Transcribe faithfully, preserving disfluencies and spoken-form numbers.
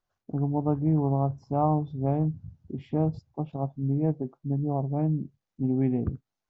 Agmuḍ-agi yewweḍ ɣer tesεa u sebεin ticcer seṭṭac ɣef mya deg tmanya u rebεin n lwilayat.